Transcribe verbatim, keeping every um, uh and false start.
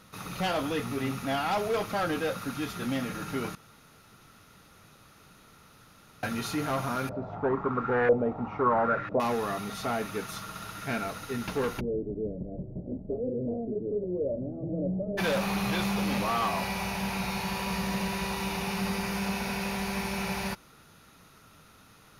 kind of liquidy. Now I will turn it up for just a minute or two. And you see how Hans is scraping the bowl, making sure all that flour on the side gets kind of incorporated in. That's pretty well. Now I'm going to turn it up just a minute. Wow.